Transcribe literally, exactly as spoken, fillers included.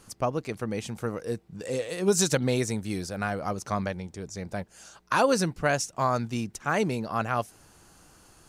It's public information for it. It was just amazing views, and I, I was commenting to it at the same time. I was impressed on the timing on how